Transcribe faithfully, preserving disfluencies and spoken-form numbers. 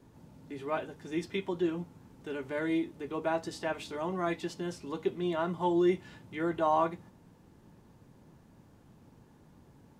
These right, because these people do, that are very, they go about to establish their own righteousness. Look at me, I'm holy, you're a dog.